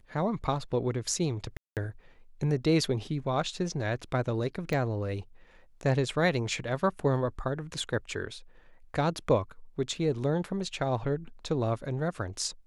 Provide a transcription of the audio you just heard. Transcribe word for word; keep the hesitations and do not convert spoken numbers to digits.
How impossible it would have seemed to Peter, in the days when he washed his nets by the Lake of Galilee, that his writings should ever form a part of the Scriptures, God's book, which he had learned from his childhood to love and reverence.